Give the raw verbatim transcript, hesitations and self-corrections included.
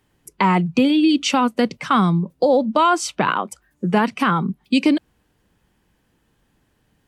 at daily chart dot com or buzzsprout dot com. You can